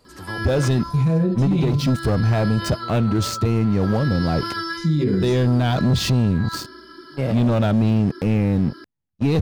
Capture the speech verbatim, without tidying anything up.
doesn't mitigate you from having to understand your woman. Like, they're not machines. Yeah. You know what I mean? And yeah,